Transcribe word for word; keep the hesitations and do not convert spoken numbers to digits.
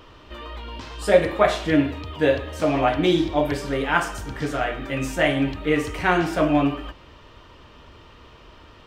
So the question that someone like me obviously asks, because I'm insane, is can someone